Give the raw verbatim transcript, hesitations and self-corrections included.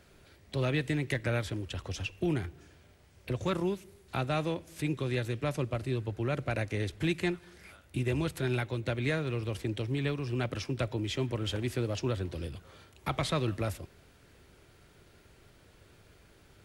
Todavía tienen que aclararse muchas cosas. Una, el juez Ruz ha dado cinco días de plazo al Partido Popular para que expliquen y demuestren la contabilidad de los doscientos mil euros de una presunta comisión por el servicio de basuras en Toledo. Ha pasado el plazo.